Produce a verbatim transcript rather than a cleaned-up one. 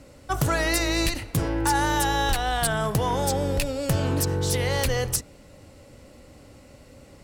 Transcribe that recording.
Afraid I won't shed a tear.